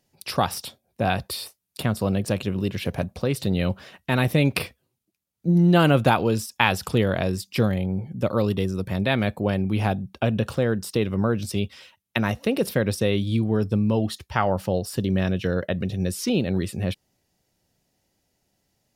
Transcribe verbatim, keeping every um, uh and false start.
trust that council and executive leadership had placed in you. And I think none of that was as clear as during the early days of the pandemic when we had a declared state of emergency. And I think it's fair to say you were the most powerful city manager Edmonton has seen in recent history.